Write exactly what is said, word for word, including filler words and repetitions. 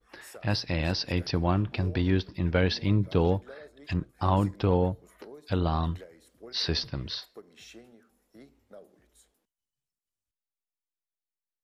S A S eighty-one can be used in various indoor and outdoor alarm systems.